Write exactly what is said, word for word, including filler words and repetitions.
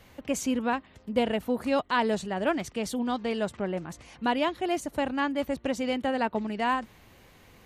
que sirva de refugio a los ladrones, que es uno de los problemas. María Ángeles Fernández es presidenta de la Comunidad